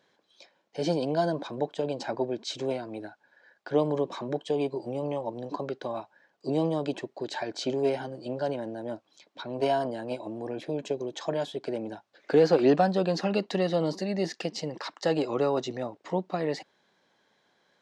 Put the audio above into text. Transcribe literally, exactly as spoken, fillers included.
대신 인간은 반복적인 작업을 지루해야 합니다. 그러므로 반복적이고 응용력 없는 컴퓨터와 응용력이 좋고 잘 지루해하는 인간이 만나면 방대한 양의 업무를 효율적으로 처리할 수 있게 됩니다. 그래서 일반적인 설계 툴에서는 쓰리디 스케치는 갑자기 어려워지며 프로파일을